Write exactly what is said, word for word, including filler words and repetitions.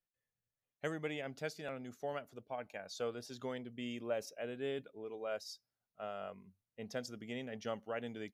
Hey everybody, I'm testing out a new format for the podcast. So this is going to be less edited, a little less um, intense at the beginning. I jump right into the